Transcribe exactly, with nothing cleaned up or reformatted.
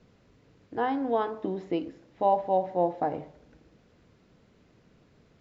nine one two six four four four five